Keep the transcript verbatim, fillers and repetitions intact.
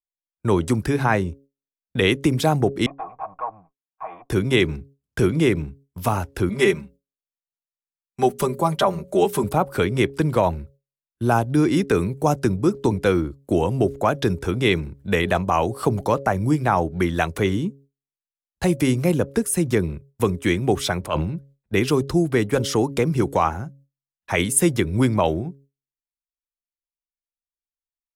Nội dung thứ hai, để tìm ra một ý tưởng thành công, hãy thử nghiệm, thử nghiệm và thử nghiệm. Một phần quan trọng của phương pháp khởi nghiệp tinh gọn là đưa ý tưởng qua từng bước tuần tự của một quá trình thử nghiệm để đảm bảo không có tài nguyên nào bị lãng phí. Thay vì ngay lập tức xây dựng, vận chuyển một sản phẩm để rồi thu về doanh số kém hiệu quả, hãy xây dựng nguyên mẫu.